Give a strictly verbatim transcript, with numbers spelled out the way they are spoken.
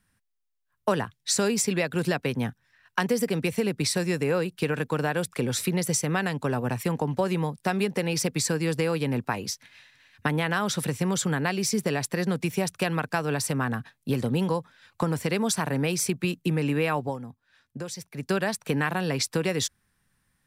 Hola, soy Silvia Cruz La Peña. Antes de que empiece el episodio de hoy, quiero recordaros que los fines de semana, en colaboración con Podimo, también tenéis episodios de Hoy en el País. Mañana os ofrecemos un análisis de las tres noticias que han marcado la semana y el domingo conoceremos a Remei Sipi y Melibea Obono, dos escritoras que narran la historia de su